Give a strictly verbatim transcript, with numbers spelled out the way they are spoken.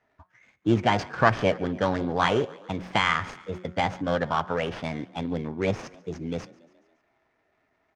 These guys crush it when going light and fast is the best mode of operation, and when risk is mis-